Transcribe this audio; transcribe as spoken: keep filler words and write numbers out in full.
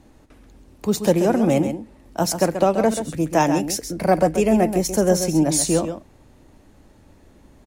Posteriorment, els cartògrafs britànics repetiren aquesta designació.